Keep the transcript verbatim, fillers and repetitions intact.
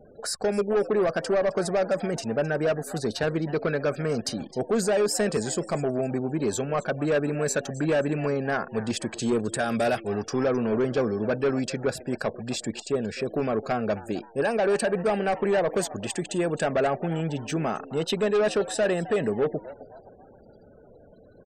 Omuguwa okuli wakati w'abakozi ba gavumenti ne bannabyabufuzi ekyaviiriddeko ne gavumenti okuzzaayo ssente ezisukka mu buwumbi bubiri ez'omwaka bbiri abiri mu esatu bbiri abiri mu ena mu disitulikiti y'e Butambala. Olutuula luno olw'enjawulo lubadde luyitiddwa sipiika ku disitulikiti eno Sheikh Umar Kangavve era nga lwetabiddwamu n'akulira abakozi ku disitulikiti y'e Butambala Nkunyingi Juma n'ekigendererwa ky'okusala empendo bw'oku